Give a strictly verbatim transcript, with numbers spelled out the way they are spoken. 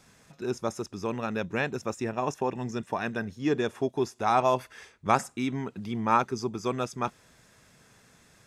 ist, was das Besondere an der Brand ist, was die Herausforderungen sind, vor allem dann hier der Fokus darauf, was eben die Marke so besonders macht.